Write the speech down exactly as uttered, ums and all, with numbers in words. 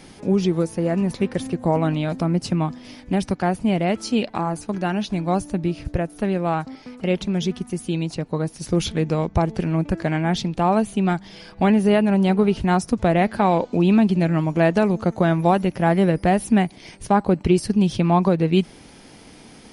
uživo sa jedne slikarske kolonije, o tome ćemo nešto kasnije reći, a svog današnjeg gosta bih predstavila rečima Žikice Simića, koga ste slušali do par trenutaka na našim talasima. On je za jedan od njegovih nastupa rekao u imaginarnom ogledalu kako kojem vode kraljeve pesme, svako od prisutnih je mogao da vidi